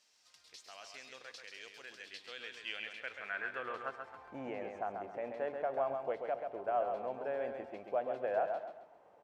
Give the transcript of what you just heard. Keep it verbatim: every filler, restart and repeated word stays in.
Estaba siendo requerido por el delito de lesiones personales dolosas y en San Vicente del Caguán fue capturado un hombre de veinticinco años de edad